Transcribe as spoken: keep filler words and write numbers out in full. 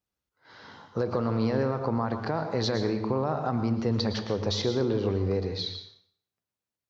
L'economia de la comarca és agrícola amb intensa explotació de les oliveres.